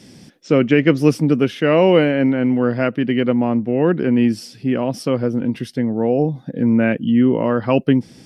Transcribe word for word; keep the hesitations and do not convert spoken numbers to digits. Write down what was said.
So Jacob's listened to the show, and, and we're happy to get him on board. And he's he also has an interesting role in that you are helping